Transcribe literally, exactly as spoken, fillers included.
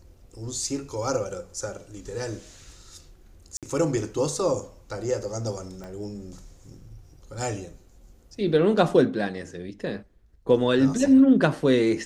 un circo bárbaro, o sea, literal. Si fuera un virtuoso, estaría tocando con algún, con alguien. Sí, pero nunca fue el plan ese, ¿viste? Como el no, plan sí. nunca fue